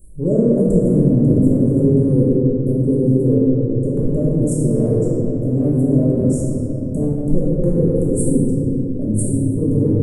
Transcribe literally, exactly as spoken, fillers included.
Well entertainment is a very good, the beautiful, the darkness for light, the light for darkness, that put bitter for sweet, and sweet for bitter.